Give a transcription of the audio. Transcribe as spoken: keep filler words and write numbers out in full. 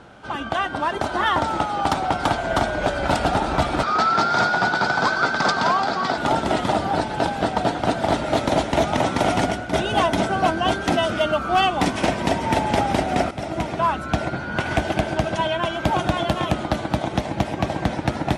Oh my God, what is that?